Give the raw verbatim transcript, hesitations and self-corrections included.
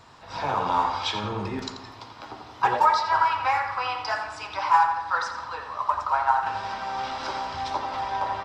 Hell no, she went in with you. Unfortunately, Mayor Queen doesn't seem to have the first clue of what's going on.